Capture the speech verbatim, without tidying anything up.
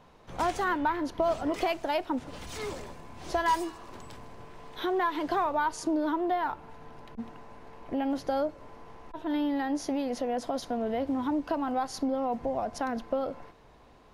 Og så tager han bare hans båd, og nu kan jeg ikke dræbe ham. Sådan. Ham der, han kommer bare og smider ham der. Et eller andet sted. I hvert fald en eller anden civil, som jeg tror er svømmet væk nu. Ham kommer han bare og smider over bord og tager hans båd.